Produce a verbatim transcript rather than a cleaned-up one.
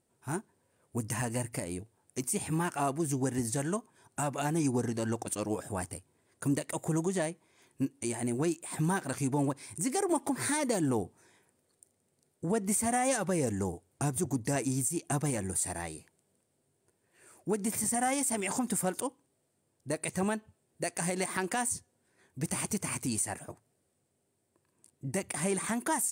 ها ود هاجر كأيو إتي حماق أبو زورد زلو أب أنا يورد له قصر وحواتي كم دك أكله جزاي يعني وي حماق رخيبون وي زجر ماكم حدا له ود سرايا أبي له أبزو قدا إيزي أبي له سرايا ود السرايا سامعكم تفلتوا دك تمن دك هاي الحنكاس بتحتي تحتي يسرحوا دك هاي الحنكاس